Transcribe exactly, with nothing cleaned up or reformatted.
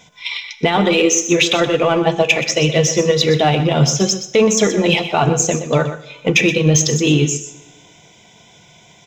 Nowadays, you're started on methotrexate as soon as you're diagnosed, so things certainly have gotten simpler in treating this disease.